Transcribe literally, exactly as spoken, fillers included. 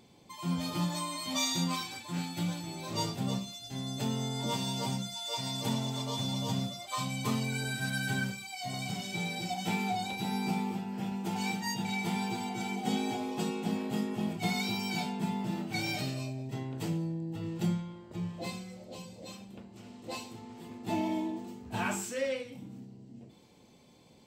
I say